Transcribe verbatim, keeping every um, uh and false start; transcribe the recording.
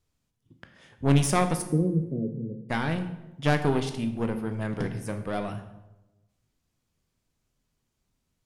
When he saw the storm clouds in the sky, Jacko wished he would have remembered his umbrella.